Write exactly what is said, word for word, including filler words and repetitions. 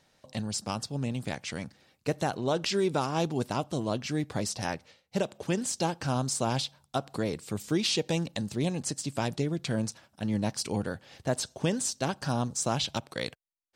and responsible manufacturing. Get that luxury vibe without the luxury price tag. Hit up quince.com slash upgrade for free shipping and three sixty-five day returns on your next order. That's quince.com slash upgrade.